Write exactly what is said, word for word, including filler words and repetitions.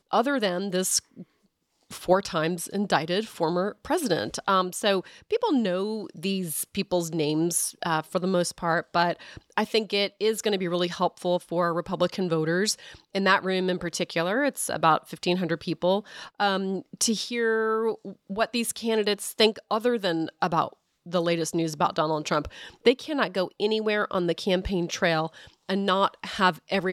other than this four times indicted former president. Um, so people know these people's names uh, for the most part, but I think it is going to be really helpful for Republican voters in that room in particular. It's about fifteen hundred people um, to hear what these candidates think other than about the latest news about Donald Trump. They cannot go anywhere on the campaign trail and not have every